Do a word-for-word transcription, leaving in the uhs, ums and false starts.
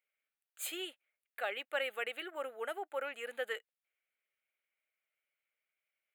சீ, கழிப்பறை வடிவில் ஒரு உணவுப் பொருள் இருந்தது.